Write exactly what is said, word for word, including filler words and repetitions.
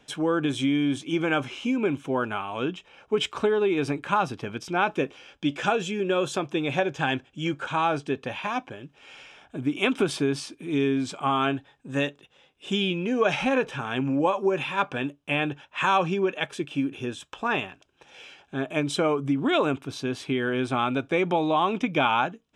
This word is used even of human foreknowledge, which clearly isn't causative. It's not that because you know something ahead of time, you caused it to happen. The emphasis is on that he knew ahead of time what would happen and how he would execute his plan. Uh, and so the real emphasis here is on that they belong to God